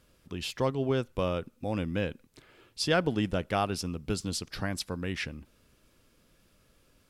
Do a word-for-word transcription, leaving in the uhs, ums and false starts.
struggle with but won't admit. See, I believe that God is in the business of transformation.